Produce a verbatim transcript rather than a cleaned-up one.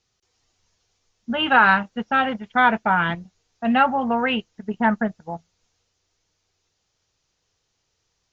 Levi decided to try to find a noble laureate to become principal.